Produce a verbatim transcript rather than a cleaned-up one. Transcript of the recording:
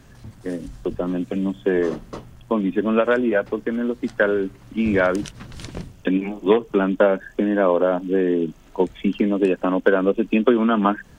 que totalmente no se condice con la realidad, porque en el hospital Ingavi tenemos dos plantas generadoras de oxígeno que ya están operando hace tiempo y una más